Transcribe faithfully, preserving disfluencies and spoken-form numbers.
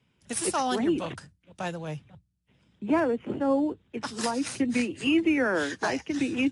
Is this it's all great. in your book, by the way? Yeah, it's so, it's life can be easier. Life can be easier